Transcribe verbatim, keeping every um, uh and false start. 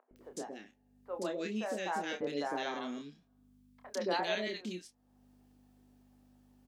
to that. that. So what, so what he says happened is that um, the guy that accused